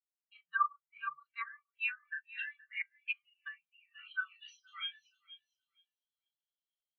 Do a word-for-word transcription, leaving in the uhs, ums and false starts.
In those days, very few of you had any idea how to stress.